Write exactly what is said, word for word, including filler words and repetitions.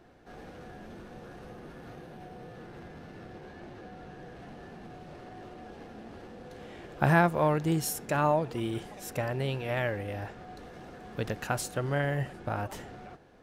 I have already scouted the scanning area with the customer, but